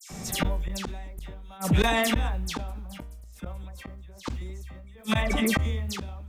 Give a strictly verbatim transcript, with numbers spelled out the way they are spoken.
Moving like them a blind and dumb. Some might think just this in the mighty kingdom.